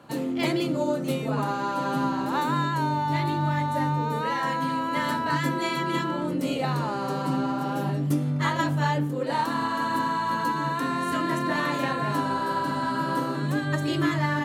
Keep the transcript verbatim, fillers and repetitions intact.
Emingodiwa Emingwanzatura ni una pandemia mundial. Agafa el folat